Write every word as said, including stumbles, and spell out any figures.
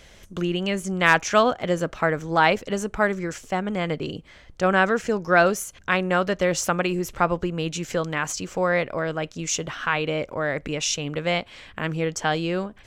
Bleeding is natural. It is a part of life. It is a part of your femininity. Don't ever feel gross. I know that there's somebody who's probably made you feel nasty for it, or like you should hide it or be ashamed of it. And I'm here to tell you,